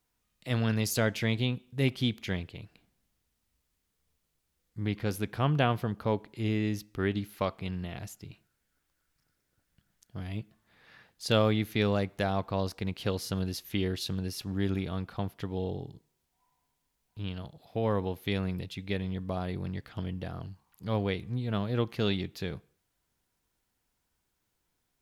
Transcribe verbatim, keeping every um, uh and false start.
And when they start drinking, they keep drinking. Because the come down from coke is pretty fucking nasty. Right? So you feel like the alcohol is going to kill some of this fear, some of this really uncomfortable, you know, horrible feeling that you get in your body when you're coming down. Oh, wait, you know, it'll kill you too.